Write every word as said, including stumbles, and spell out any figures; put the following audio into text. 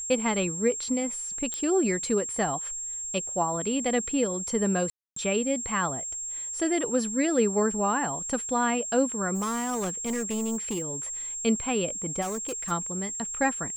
It had a richness peculiar to itself, a quality that appealed to the most jaded palate, so that it was really worthwhile to fly over a mile of intervening fields and pay it the delicate compliment of preference.